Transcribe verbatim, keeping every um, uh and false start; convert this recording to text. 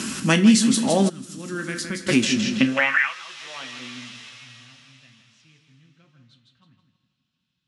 My niece was all in a flutter of expectation and ran out.